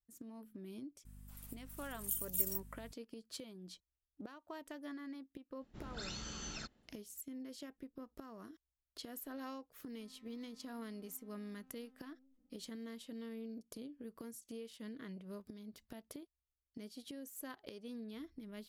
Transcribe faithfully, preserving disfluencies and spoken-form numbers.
Movement ne Forum for Democratic Change bakwatagana ne People Power. Ekisinde kya People Power kyasalawo okufuna ekibiina ekyawandiisibwa mu mateeka ekya National Unity, Reconciliation and Development Party ne kikyusa erinnya ne